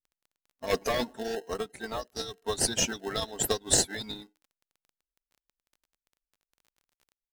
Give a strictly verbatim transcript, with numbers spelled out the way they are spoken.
А там по ретлината пасеше голямо стадо свини.